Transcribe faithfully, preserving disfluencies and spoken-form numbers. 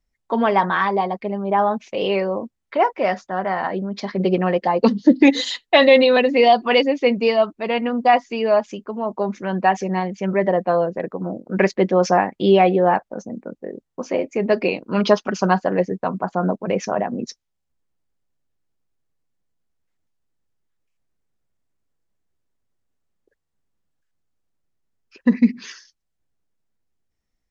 como la mala, la que le miraban feo. Creo que hasta ahora hay mucha gente que no le cae con- en la universidad por ese sentido, pero nunca ha sido así como confrontacional. Siempre he tratado de ser como respetuosa y ayudarlos. Entonces, no sé, siento que muchas personas tal vez están pasando por eso ahora mismo.